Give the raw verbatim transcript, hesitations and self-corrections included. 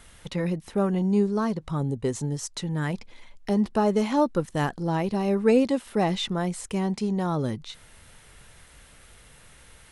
had thrown a new light upon the business tonight, and by the help of that light I arrayed afresh my scanty knowledge.